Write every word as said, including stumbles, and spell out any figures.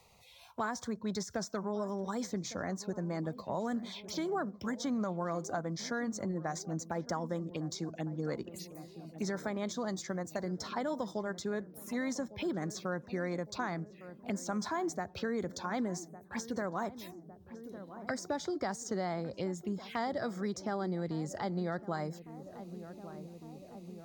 Last week, we discussed the role of life insurance with Amanda Cole, and today we're bridging the worlds of insurance and investments by delving into annuities. These are financial instruments that entitle the holder to a series of payments for a period of time, and sometimes that period of time is the rest of their life. Our special guest today is the head of retail annuities at New York Life.